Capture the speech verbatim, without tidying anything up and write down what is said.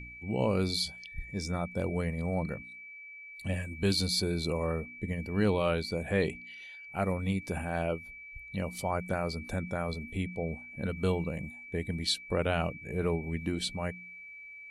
was is not that way any longer. And businesses are beginning to realize that, hey, I don't need to have, you know, five thousand, ten thousand people in a building. They can be spread out. It'll reduce my